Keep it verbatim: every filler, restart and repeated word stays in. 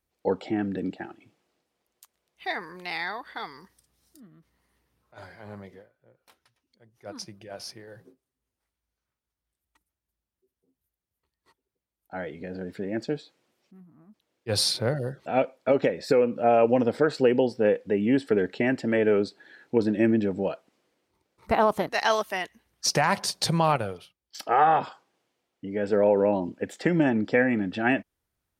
or Camden County? Hum, now, hum. Hmm. Right, I'm going to make a, a gutsy hmm. guess here. All right, you guys ready for the answers? Mm-hmm. Yes, sir. Uh, okay, so uh, one of the first labels that they used for their canned tomatoes was an image of what? The elephant. The elephant. Stacked tomatoes. Ah, you guys are all wrong. It's two men carrying a giant